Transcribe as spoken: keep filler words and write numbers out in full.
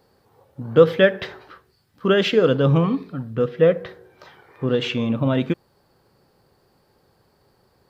डोफलेट फुरैशी और दहुम डोफलेट फुरैशीन हमारी